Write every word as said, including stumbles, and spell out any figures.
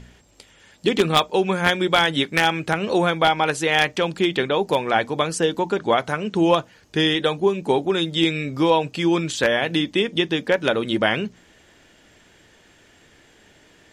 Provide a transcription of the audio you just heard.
Với trường hợp U hai mươi ba Việt Nam thắng U hai mươi ba Malaysia trong khi trận đấu còn lại của bảng C có kết quả thắng thua, thì đoàn quân của huấn luyện viên Goong Ki-un sẽ đi tiếp với tư cách là đội nhì bảng.